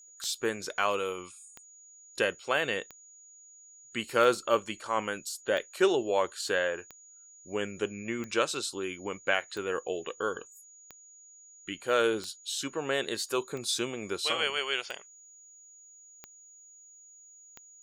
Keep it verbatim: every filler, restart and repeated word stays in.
spins out of Dead Planet because of the comments that Kilowog said when the new Justice League went back to their old Earth. Because Superman is still consuming the sun. Wait, wait, wait, wait a second.